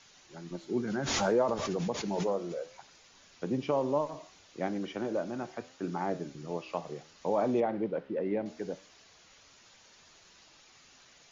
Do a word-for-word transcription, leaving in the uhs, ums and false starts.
يعني مسؤول هناك هيعرف يظبط لي موضوع الحجز. فدي ان شاء الله يعني مش هنقلق منها في حته الميعاد اللي هو الشهر. يعني هو قال لي يعني بيبقى في ايام كده